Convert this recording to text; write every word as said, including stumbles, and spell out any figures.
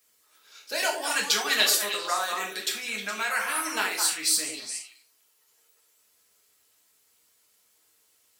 They don't want to join us for the ride in between, no matter how nice we sing.